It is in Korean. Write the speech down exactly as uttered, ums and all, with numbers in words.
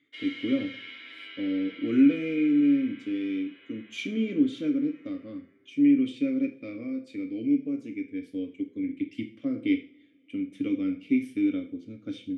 있고요. 어 원래는 이제 좀 취미로 시작을 했다가 취미로 시작을 했다가 제가 너무 빠지게 돼서 쪼끔 이렇게 딥하게 좀 들어간 케이스라고 생각하시면